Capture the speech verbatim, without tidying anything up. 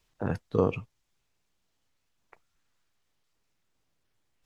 Evet, doğru.